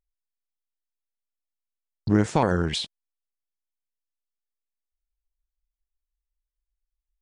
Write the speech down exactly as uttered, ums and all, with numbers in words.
refers,